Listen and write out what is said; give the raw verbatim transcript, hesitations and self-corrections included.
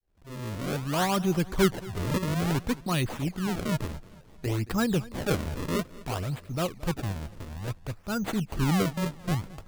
As large as a coconut, and I took my seat in the center. A kind of pyramid, balanced without touching anything, with the fancied tomb of the front.